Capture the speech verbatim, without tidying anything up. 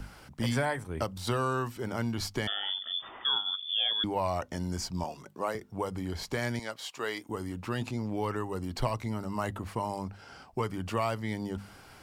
Be, exactly. Observe and understand who you are in this moment, right? Whether you're standing up straight, whether you're drinking water, whether you're talking on a microphone, whether you're driving in your